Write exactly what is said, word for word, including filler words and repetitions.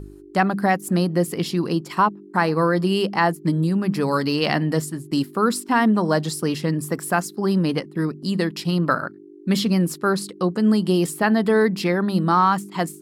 Democrats made this issue a top priority as the new majority, and this is the first time the legislation successfully made it through either chamber. Michigan's first openly gay senator, Jeremy Moss, has